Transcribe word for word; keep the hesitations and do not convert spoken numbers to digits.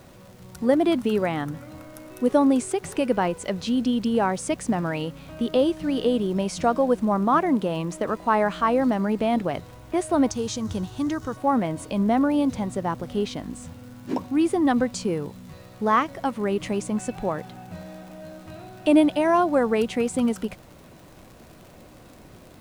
Limited V RAM. With only six gigabytes of G D D R six memory, the A three eighty may struggle with more modern games that require higher memory bandwidth. This limitation can hinder performance in memory-intensive applications. Reason number two, lack of ray tracing support. In an era where ray tracing is becoming